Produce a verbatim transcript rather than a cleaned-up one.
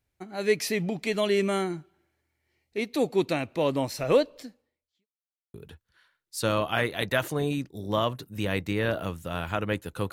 avec ses bouquets dans les mains, et tocotin pas dans sa hotte. So I, I definitely loved the idea of the, how to make the coconut